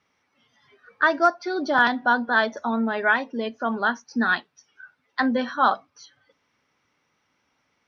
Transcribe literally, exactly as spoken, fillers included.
I got two giant bug bites on my right leg from last night, and they hurt.